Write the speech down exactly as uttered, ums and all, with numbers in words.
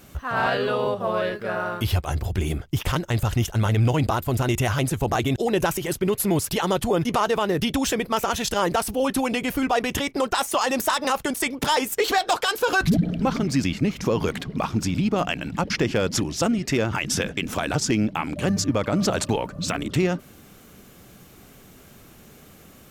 Hallo, Holger. Ich habe ein Problem. Ich kann einfach nicht an meinem neuen Bad von Sanitär Heinze vorbeigehen, ohne dass ich es benutzen muss. Die Armaturen, die Badewanne, die Dusche mit Massagestrahlen, das wohltuende Gefühl beim Betreten und das zu einem sagenhaft günstigen Preis. Ich werde doch ganz verrückt. Machen Sie sich nicht verrückt. Machen Sie lieber einen Abstecher zu Sanitär Heinze in Freilassing am Grenzübergang Salzburg. Sanitär